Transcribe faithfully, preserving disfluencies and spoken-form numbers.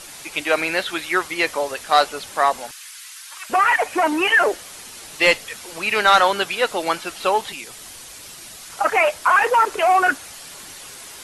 you can do. I mean, this was your vehicle that caused this problem. I bought it from you. That we do not own the vehicle once it's sold to you. Okay, I want the owner